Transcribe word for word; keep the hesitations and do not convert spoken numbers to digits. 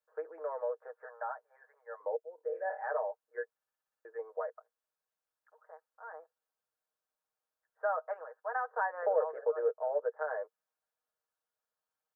completely normal. It's just you're not using your mobile data at all. You're using Wi-Fi. Okay, all right. So, anyways, went outside there. Poor people do it all the time.